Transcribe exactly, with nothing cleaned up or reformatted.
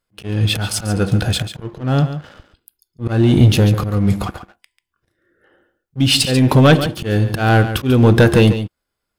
که شخصا ازتون تشکر کنم، ولی اینجا این کارو میکنم. بیشترین کمکی که در طول مدت این